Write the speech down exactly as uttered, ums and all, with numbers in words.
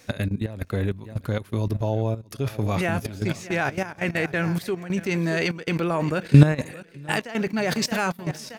En ja, dan kun je, dan kun je ook wel de bal uh, terug verwachten. Ja, natuurlijk. Precies. Ja, ja. En nee, daar moesten we maar niet in, uh, in, in belanden. Nee. Uiteindelijk, nou ja, gisteravond